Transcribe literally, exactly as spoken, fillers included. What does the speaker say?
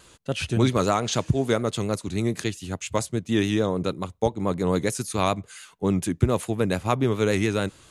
Das stimmt. Muss ich mal sagen, Chapeau, wir haben das schon ganz gut hingekriegt. Ich habe Spaß mit dir hier und das macht Bock, immer neue Gäste zu haben. Und ich bin auch froh, wenn der Fabi mal wieder hier sein